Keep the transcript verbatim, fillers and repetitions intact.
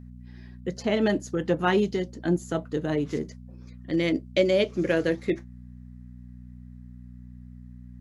The tenements were divided and subdivided. And then in Edinburgh, there could